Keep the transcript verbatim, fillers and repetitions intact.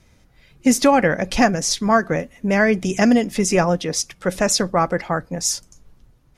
His daughter, a chemist, Margaret, married the eminent physiologist Professor Robert Harkness.